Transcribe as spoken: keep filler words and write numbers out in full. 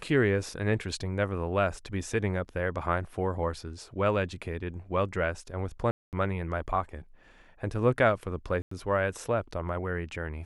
Curious and interesting nevertheless to be sitting up there behind four horses, well-educated, well-dressed, and with plenty of money in my pocket, and to look out for the places where I had slept on my weary journey.